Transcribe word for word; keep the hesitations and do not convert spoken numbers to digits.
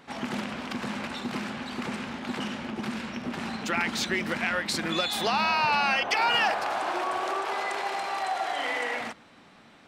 Drag screen for Eriksson, who lets fly. Got it!